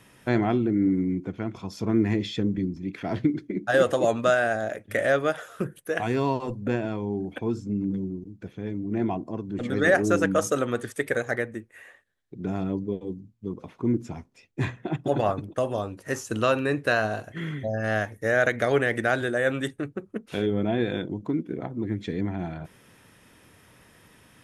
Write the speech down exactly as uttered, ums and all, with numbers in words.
لا يا معلم، انت فاهم، خسران نهائي الشامبيونز ليج فعلا. ايوه طبعا بقى كآبة وبتاع. عياط بقى وحزن، وانت فاهم، ونايم على الارض طب مش بيبقى عايز ايه احساسك اقوم. اصلا لما تفتكر الحاجات دي؟ ده ب- ببقى في قمة سعادتي. طبعا طبعا تحس اللي هو ان انت، يا يا رجعوني يا جدعان للايام دي. ايوه، انا عاي- وكنت الواحد ما كانش ايامها